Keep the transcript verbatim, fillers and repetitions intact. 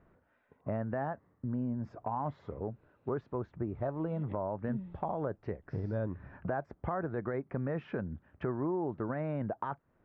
And that means also we're supposed to be heavily involved in politics. Amen. That's part of the Great Commission, to rule, to reign, to